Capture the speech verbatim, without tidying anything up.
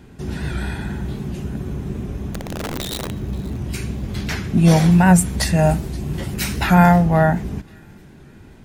You must power